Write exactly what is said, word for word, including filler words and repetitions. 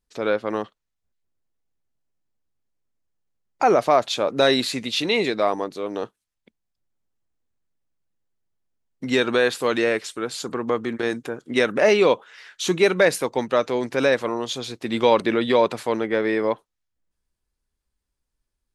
telefono. Alla faccia, dai siti cinesi o da Amazon? Gearbest o AliExpress, probabilmente. Gearbe- Eh, io su Gearbest ho comprato un telefono, non so se ti ricordi, lo Yotaphone che avevo.